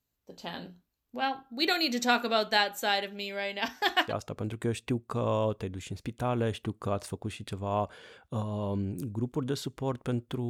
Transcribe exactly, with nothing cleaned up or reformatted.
the ten. Well, we don't need to talk about that side of me right now. De asta, pentru că știu că te duci în spitale, știu că ați făcut și ceva um, grupuri de suport pentru